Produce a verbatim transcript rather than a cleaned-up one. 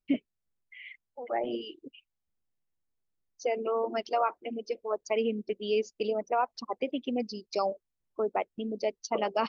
वही। चलो मतलब आपने मुझे बहुत सारी हिंट दी है इसके लिए, मतलब आप चाहते थे कि मैं जीत जाऊं। कोई बात नहीं, मुझे अच्छा लगा।